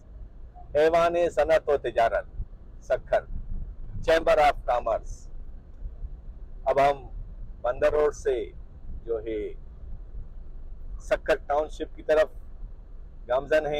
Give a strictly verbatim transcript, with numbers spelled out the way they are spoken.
ऐवान सनत व तिजारत Sukkur, chamber of commerce. अब हम बंदर रोड से जो है सक्खर टाउनशिप की तरफ गामजन है।